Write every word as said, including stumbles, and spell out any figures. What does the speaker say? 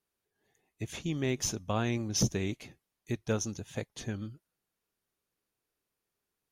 If he makes a buying mistake, it doesn't affect him.